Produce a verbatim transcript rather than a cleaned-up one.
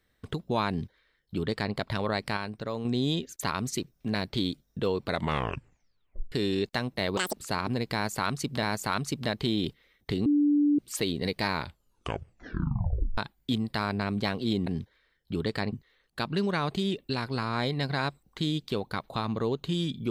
ทุกวันอยู่ด้วยกันกับทางรายการตรงนี้สามสิบนาทีโดยประมาณคือตั้งแต่เวลา สิบสามนาฬิกาสามสิบนาทีสามสิบนาทีถึงสี่นาฬิกากับอินตานามยางอินอยู่ด้วยกันกับเรื่องราวที่หลากหลายนะครับที่เกี่ยวกับความรู้ที่